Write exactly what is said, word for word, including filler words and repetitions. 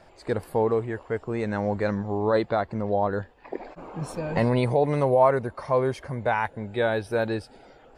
Let's get a photo here quickly, and then we'll get them right back in the water. And when you hold them in the water, their colors come back, and guys, that is